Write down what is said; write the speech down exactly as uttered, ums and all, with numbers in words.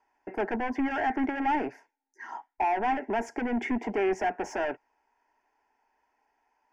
applicable to your everyday life. All right, let's get into today's episode.